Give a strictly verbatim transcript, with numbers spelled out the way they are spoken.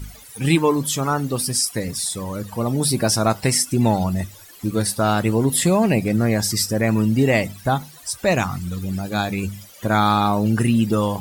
rivoluzionando se stesso. Ecco, la musica sarà testimone di questa rivoluzione che noi assisteremo in diretta, sperando che magari tra un grido